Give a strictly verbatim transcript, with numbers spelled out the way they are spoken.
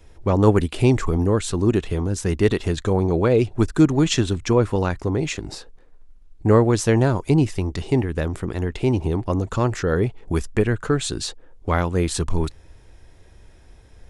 while nobody came to him nor saluted him as they did at his going away, with good wishes of joyful acclamations. Nor was there now anything to hinder them from entertaining him, on the contrary, with bitter curses, while they supposed